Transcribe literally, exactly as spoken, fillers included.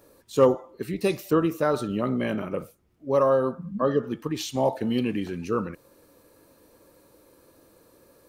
So if you take thirty thousand young men out of what are arguably pretty small communities in Germany,